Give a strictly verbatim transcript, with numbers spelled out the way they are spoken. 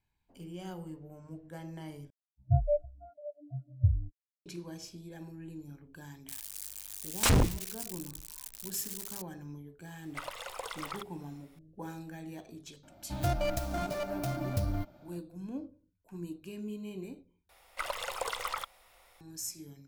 eryaweebwa omugga Nile kiyitibwa Kiyira mu lulimi Oluganda era omugga guno gusibuka wano mu Uganda ne gukoma mu ggwanga lya Egypt. Gwe gumu ku migga eminene mu nsi yonna.